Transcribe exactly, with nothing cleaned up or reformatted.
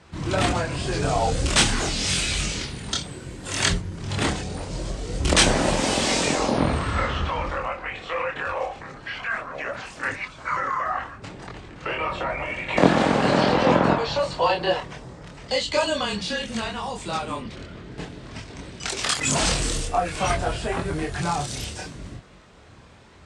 浪漫是楼。Beschussfreunde. Ich gönne meinen Schilden eine Aufladung. Allvater, schenke mir Klarsicht.